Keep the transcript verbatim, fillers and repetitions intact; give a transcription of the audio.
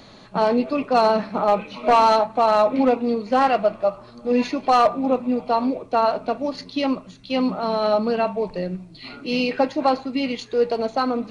не только по, по уровню заработков, но еще по уровню тому, того, с кем, с кем мы работаем. И хочу вас уверить, что это на самом